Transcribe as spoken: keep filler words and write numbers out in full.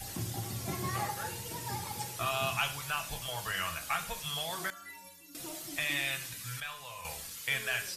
Uh, I would not put Marbury on that. I put Marbury and Mello in that